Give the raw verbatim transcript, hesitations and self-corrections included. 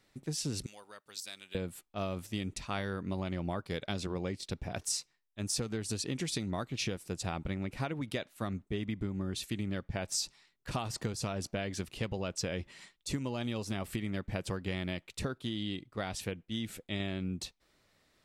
This is more representative of the entire millennial market as it relates to pets. And so there's this interesting market shift that's happening. Like, how do we get from baby boomers feeding their pets Costco-sized bags of kibble, let's say, to millennials now feeding their pets organic turkey, grass-fed beef, and